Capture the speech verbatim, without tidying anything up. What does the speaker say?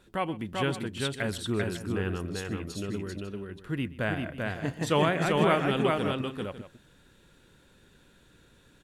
Probably, Probably just, just as good as good man on the streets. In other words, in other words, pretty bad. Pretty bad. So I, I so go out and I look it up.